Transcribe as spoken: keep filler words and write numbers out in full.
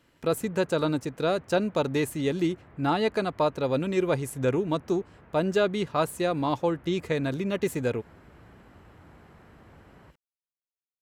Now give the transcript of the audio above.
ಪ್ರಸಿದ್ಧ ಚಲನಚಿತ್ರ ಚನ್ ಪರ್ದೇಸಿಯಲ್ಲಿ ನಾಯಕನ ಪಾತ್ರವನ್ನು ನಿರ್ವಹಿಸಿದರು ಮತ್ತು ಪಂಜಾಬಿ ಹಾಸ್ಯ ಮಾಹೌಲ್ ಠೀಕ್ ಹೈ ನಲ್ಲಿ ನಟಿಸಿದರು.